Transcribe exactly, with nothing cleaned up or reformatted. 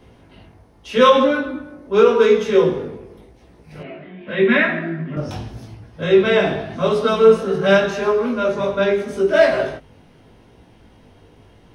Children will be children. Amen? Yes. Amen. Most of us have had children. That's what makes us a dad.